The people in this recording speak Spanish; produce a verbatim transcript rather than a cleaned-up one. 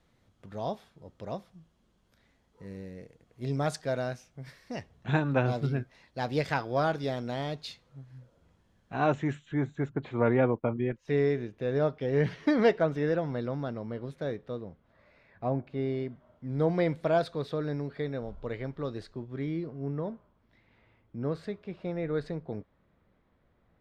prof o prof, eh, Il Máscaras, Anda. la, la vieja guardia, Nach. Ah, sí, sí, sí, escuchas variado también. Sí, te digo que me considero melómano, me gusta de todo. Aunque no me enfrasco solo en un género. Por ejemplo, descubrí uno, no sé qué género es en concreto,